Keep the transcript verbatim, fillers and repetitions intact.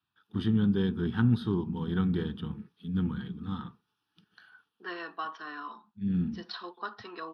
구십 년대 그 향수 뭐 이런 게 좀 있는 모양이구나. 네, 맞아요. 이제 음, 저 같은 경우는